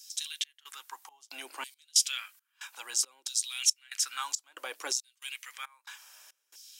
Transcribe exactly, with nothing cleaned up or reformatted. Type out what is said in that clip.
hostility to the proposed new Prime Minister. The result is last night's announcement by President Rene Preval